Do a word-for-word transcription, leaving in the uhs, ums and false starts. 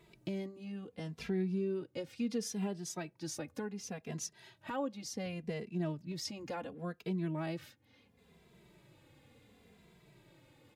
in you and through you. If you just had just like just like thirty seconds, how would you say that, you know, you've seen God at work in your life?